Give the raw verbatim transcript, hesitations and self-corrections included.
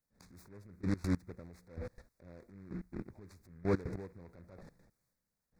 и сложно пережить, потому что э, им хочется более плотного контакта